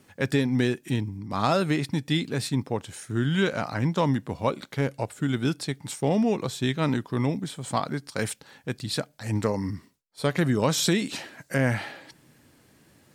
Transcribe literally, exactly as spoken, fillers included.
at den med en meget væsentlig del af sin portefølje af ejendom i behold kan opfylde vedtægtens formål og sikre en økonomisk forsvarlig drift af disse ejendomme. Så kan vi også se, at